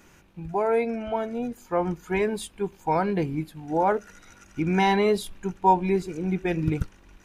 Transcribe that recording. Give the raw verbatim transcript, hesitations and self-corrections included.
Borrowing money from friends to fund his work, he managed to publish independently.